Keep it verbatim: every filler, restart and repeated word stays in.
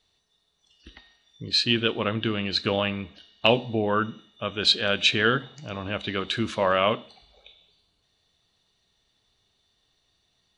You see that what I'm doing is going outboard of this edge here. I don't have to go too far out.